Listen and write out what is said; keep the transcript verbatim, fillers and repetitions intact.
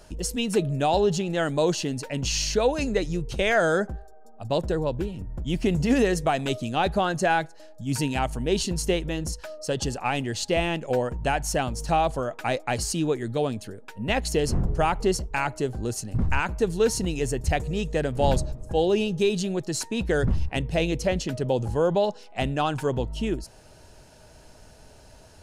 This means acknowledging their emotions and showing that you care about their well-being. You can do this by making eye contact, using affirmation statements such as I understand, or that sounds tough, or I, I see what you're going through. Next is practice active listening. Active listening is a technique that involves fully engaging with the speaker and paying attention to both verbal and nonverbal cues.